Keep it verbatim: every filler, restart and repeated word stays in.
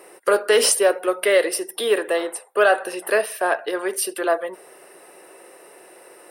Protestijad blokeerisid kiirteid, põletasid rehve ja võtsid üle bensini.